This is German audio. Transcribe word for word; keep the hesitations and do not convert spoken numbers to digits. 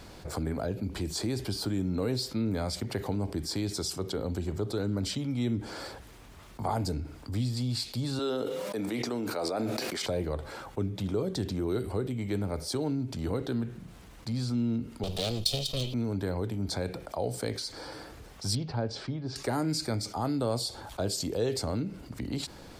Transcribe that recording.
Von den alten P Cs bis zu den neuesten, ja, es gibt ja kaum noch P Cs, das wird ja irgendwelche virtuellen Maschinen geben. Wahnsinn, wie sich diese Entwicklung rasant gesteigert. Und die Leute, die heutige Generation, die heute mit diesen modernen Techniken und der heutigen Zeit aufwächst, sieht halt vieles ganz, ganz anders als die Eltern, wie ich.